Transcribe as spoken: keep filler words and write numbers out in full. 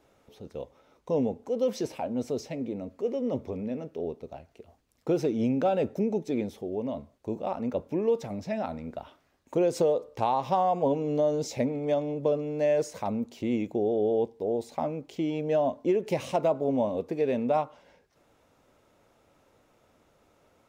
없어져. 그러면 끝없이 살면서 생기는 끝없는 번뇌는 또 어떡할게요? 그래서 인간의 궁극적인 소원은 그거 아닌가? 불로장생 아닌가? 그래서 다함 없는 생명번뇌 삼키고 또 삼키며 이렇게 하다 보면 어떻게 된다?